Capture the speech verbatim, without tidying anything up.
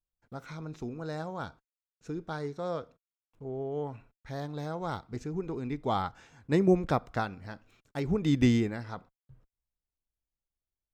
ราคามันสูงมาแล้วอ่ะซื้อไปก็โอ้แพงแล้วอ่ะไปซื้อหุ้นตัวอื่นดีกว่าในมุมกลับกันฮะไอ้หุ้นดีๆนะครับ